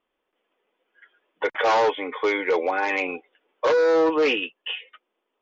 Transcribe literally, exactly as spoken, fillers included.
The calls include a whining "Oh, leak!"